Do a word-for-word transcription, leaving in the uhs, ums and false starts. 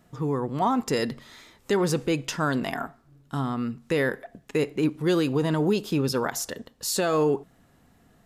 who were wanted, there was a big turn there. Um, there, it, it really, within a week, he was arrested. So